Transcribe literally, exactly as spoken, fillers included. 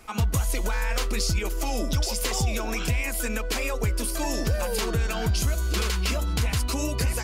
I'ma bust it wide open, she a fool. She said she only dancing to pay her way through school. I told her don't trip, look here, that's cool, cause I